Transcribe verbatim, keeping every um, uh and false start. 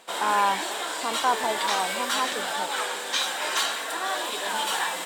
ชั้นปลาภัยพรห้องห้าศูนย์หก